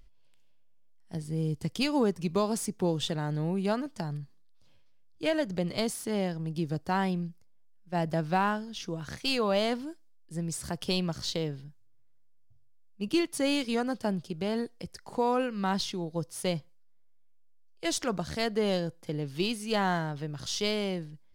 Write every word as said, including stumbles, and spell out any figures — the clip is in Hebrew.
אז תכירו את גיבור הסיפור שלנו, יונתן. ילד בן עשר מגבעתיים, והדבר שהוא הכי אוהב זה משחקי מחשב. מגיל צעיר יונתן קיבל את כל מה שהוא רוצה. יש לו בחדר טלוויזיה ומחשב,